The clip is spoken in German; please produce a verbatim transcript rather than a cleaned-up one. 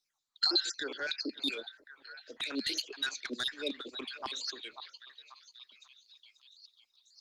Alles gehört mir und kann nicht in das gemeinsame Wohnhaus zurück.